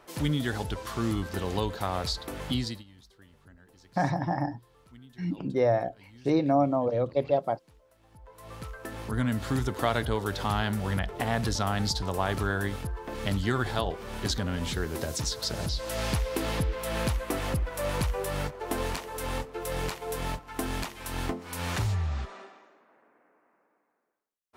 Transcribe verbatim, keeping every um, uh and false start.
We need your help to prove that a low-cost, easy-to-use three D printer is accessible. We need your help to yeah. See, no, no, okay, we're going to improve the product over time. We're going to add designs to the library, and your help is going to ensure that that's a success.